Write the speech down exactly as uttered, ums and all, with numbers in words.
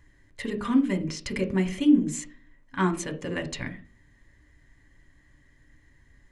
"To the convent to get my things," answered the latter.